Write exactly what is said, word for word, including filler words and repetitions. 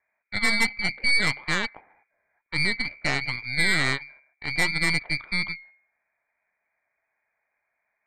And then looked at the peanut hat, and maybe started there, and then going to conclude